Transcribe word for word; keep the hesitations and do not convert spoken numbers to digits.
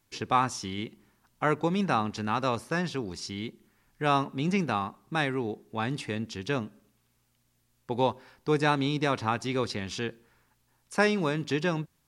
十八席，而国民党只拿到三十五席，让民进党迈入完全执政。不过，多家民意调查机构显示，蔡英文执政